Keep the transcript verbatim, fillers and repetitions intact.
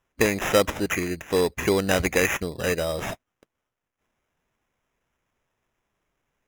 being substituted for pure navigational radars.